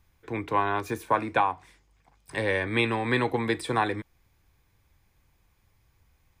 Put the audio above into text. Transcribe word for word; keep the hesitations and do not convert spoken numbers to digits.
appunto una sessualità eh, meno, meno convenzionale,